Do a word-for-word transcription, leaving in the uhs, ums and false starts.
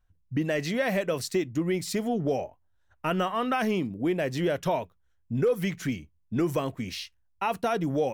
be Nigeria head of state during civil war, and now under him, when Nigeria talk, no victory, no vanquish. After the war,